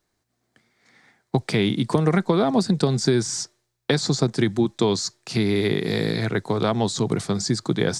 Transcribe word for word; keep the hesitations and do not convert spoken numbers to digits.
Ok, y cuando recordamos entonces esos atributos que eh, recordamos sobre Francisco de